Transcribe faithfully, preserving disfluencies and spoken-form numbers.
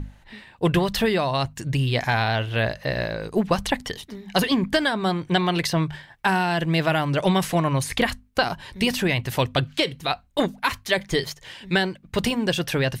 Och då tror jag att det är eh, oattraktivt. Mm. Alltså inte när man, när man liksom är med varandra, om man får någon att skratta. Mm. Det tror jag inte folk bara, gud vad oattraktivt. Mm. Men på Tinder så tror jag att det